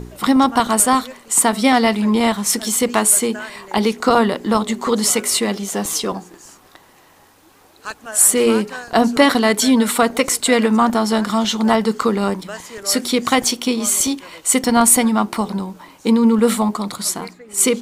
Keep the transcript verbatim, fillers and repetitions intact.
Vraiment par hasard, ça vient à la lumière, ce qui s'est passé à l'école lors du cours de sexualisation. C'est, un père l'a dit une fois textuellement dans un grand journal de Cologne. Ce qui est pratiqué ici, c'est un enseignement porno et nous nous levons contre ça. C'est